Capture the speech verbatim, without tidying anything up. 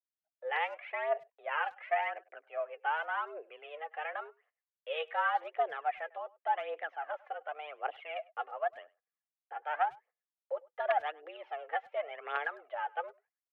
Lancashire Yorkshire प्रतियोगितानां विलीनकरणम् एकाधिकनवशतोत्तरैकसहस्रतमे वर्षे अभवत्। ततः उत्तर रग्बी संघस्य निर्माणं जातम्।